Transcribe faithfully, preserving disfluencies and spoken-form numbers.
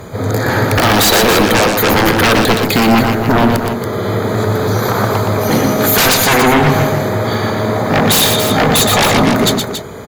I'll say little doctor when we got into the camera. Um, fast forward, I was, I was talking